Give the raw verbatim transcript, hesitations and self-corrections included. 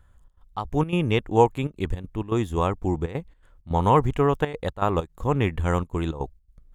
আপুনি নেটৱৰ্কিং ইভেণ্টটোলৈ যোৱাৰ পূৰ্বে মনৰ ভিতৰতে এটা লক্ষ্য নিৰ্ধাৰণ কৰি লওক।